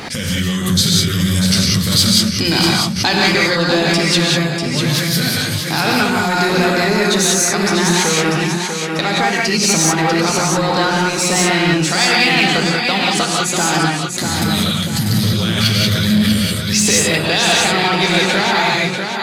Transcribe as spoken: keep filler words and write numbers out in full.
Have you ever considered being an adjunct professor? No, I'd make a really bad teacher. Why do you think that? I don't know how I do what I do, it just comes naturally. If I tried to teach someone, it would come roll down to me saying, try it again, but don't suck this time. You say it like that, I kind of want to give it a try.